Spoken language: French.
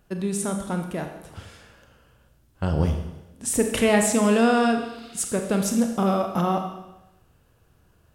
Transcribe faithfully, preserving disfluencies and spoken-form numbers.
deux cent trente-quatre. Ah oui. Cette création-là, Scott Thompson a, a